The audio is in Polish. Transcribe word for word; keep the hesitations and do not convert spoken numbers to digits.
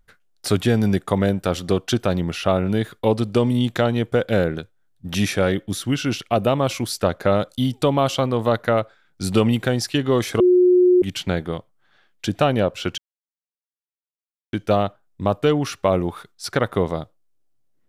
Codzienny komentarz do czytań mszalnych od dominikanie kropka pe el. Dzisiaj usłyszysz Adama Szustaka i Tomasza Nowaka z Dominikańskiego Ośrodka Teologicznego. Czytania przeczyta Mateusz Paluch z Krakowa.